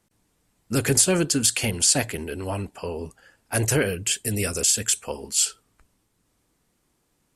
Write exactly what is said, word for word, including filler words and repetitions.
The Conservatives came second in one poll and third in the other six polls.